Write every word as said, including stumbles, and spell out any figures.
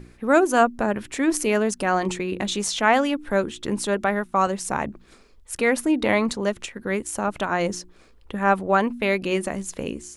He rose up out of true sailor's gallantry as she shyly approached and stood by her father's side, scarcely daring to lift her great soft eyes to have one fair gaze at his face.